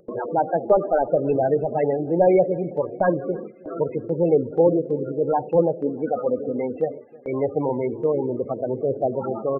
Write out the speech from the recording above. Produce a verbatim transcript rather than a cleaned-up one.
La plata actual, para terminar esa página de una vía que es importante, porque esto es el emporio, que es la zona turística por excelencia en este momento en el departamento de Caldas.